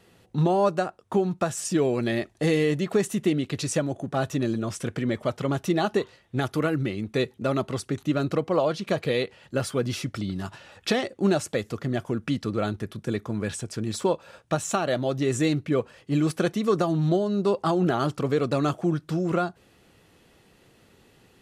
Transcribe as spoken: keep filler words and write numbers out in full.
Moda, compassione, e di questi temi che ci siamo occupati nelle nostre prime quattro mattinate, naturalmente da una prospettiva antropologica che è la sua disciplina. C'è un aspetto che mi ha colpito durante tutte le conversazioni, il suo passare a mo' di esempio illustrativo da un mondo a un altro, ovvero da una cultura